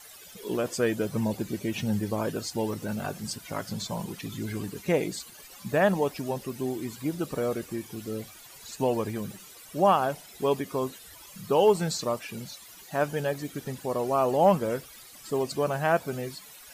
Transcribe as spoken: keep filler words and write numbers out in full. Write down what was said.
let's say that the multiplication and divide are slower than add and subtract and so on, which is usually the case, then what you want to do is give the priority to the slower unit. Why? Well, because those instructions have been executing for a while longer, so what's going to happen is